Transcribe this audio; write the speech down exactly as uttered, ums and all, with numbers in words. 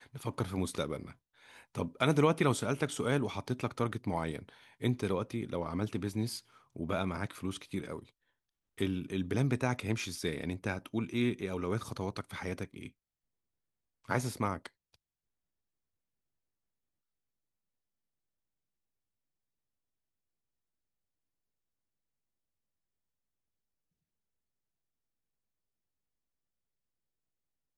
نفكر في مستقبلنا. طب انا دلوقتي لو سألتك سؤال وحطيت لك تارجت معين، انت دلوقتي لو عملت بيزنس وبقى معاك فلوس كتير قوي، ال- البلان بتاعك هيمشي ازاي؟ يعني انت هتقول ايه ايه اولويات خطواتك في حياتك ايه؟ عايز اسمعك.